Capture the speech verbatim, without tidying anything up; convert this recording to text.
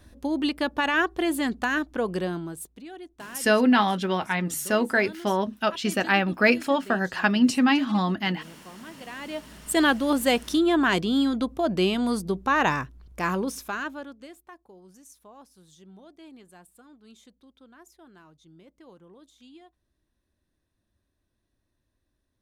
pública para apresentar programas prioritários. So knowledgeable. I'm so grateful. Oh, she said, I am grateful for her coming to my home and... Senador Zequinha Marinho, do Podemos do Pará. Carlos Fávaro destacou os esforços de modernização do Instituto Nacional de Meteorologia